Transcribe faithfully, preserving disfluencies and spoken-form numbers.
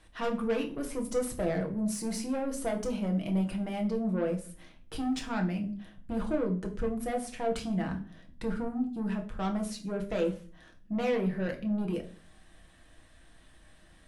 How great was his despair when Soussio said to him in a commanding voice, "King Charming, behold the Princess Troutina, to whom you have promised your faith. Marry her immediately."